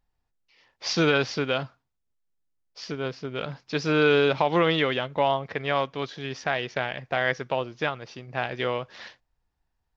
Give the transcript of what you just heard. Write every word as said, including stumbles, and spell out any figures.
是的，是的，是的，是的，就是好不容易有阳光，肯定要多出去晒一晒，大概是抱着这样的心态就。